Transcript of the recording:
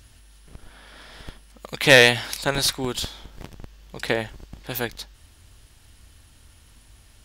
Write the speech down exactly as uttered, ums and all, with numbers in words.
Okay, dann ist gut. Okay, perfekt.